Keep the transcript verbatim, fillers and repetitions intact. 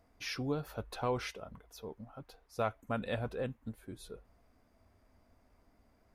die Schuhe vertauscht angezogen hat, sagt man, er hat Entenfüße.